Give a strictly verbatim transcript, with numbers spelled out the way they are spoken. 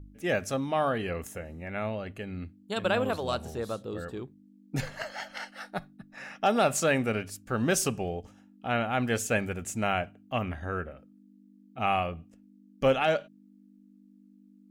Yeah, it's a Mario thing, you know, like in yeah, in but I would have a lot to say about those where... too. I'm not saying that it's permissible. I'm just saying that it's not unheard of. Uh, but I,